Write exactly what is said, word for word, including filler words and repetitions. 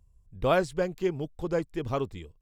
Deutsche ব্যাঙ্কে মুখ্য দায়িত্বে ভারতীয়